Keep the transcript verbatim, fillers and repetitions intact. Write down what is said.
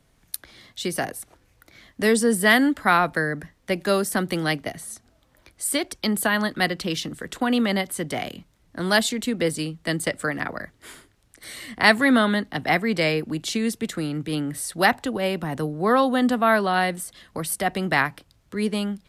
She says, there's a Zen proverb that goes something like this. Sit in silent meditation for twenty minutes a day. Unless you're too busy, then sit for an hour. Every moment of every day, we choose between being swept away by the whirlwind of our lives or stepping back, breathing,